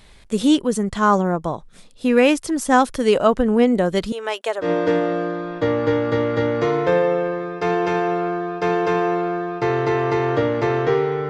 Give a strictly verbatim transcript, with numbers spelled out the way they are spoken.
The heat was intolerable. He raised himself to the open window that he might get a...